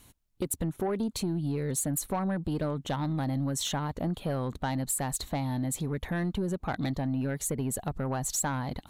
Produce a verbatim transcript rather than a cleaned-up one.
It's been forty-two years since former Beatle John Lennon was shot and killed by an obsessed fan as he returned to his apartment on New York City's Upper West Side